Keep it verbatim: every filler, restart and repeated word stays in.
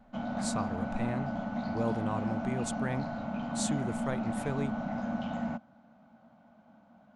solder a pan, weld an automobile spring, soothe a frightened filly,